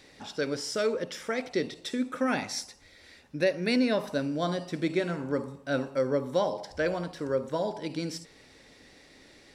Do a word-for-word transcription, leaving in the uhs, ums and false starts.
They were so attracted to Christ that many of them wanted to begin a, re- a, a revolt. They wanted to revolt against